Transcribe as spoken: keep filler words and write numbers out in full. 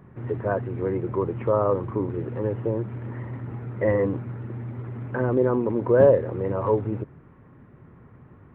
Tekashi is ready to go to trial and prove his innocence. And, I mean, I'm, I'm glad. I mean, I hope he can